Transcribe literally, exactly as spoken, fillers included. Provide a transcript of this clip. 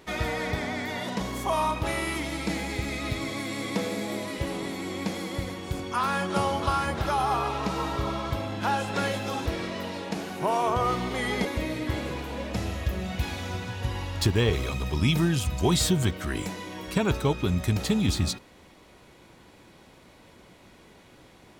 For me, I know my God has made the for me. Today on the Believer's Voice of Victory, Kenneth Copeland continues his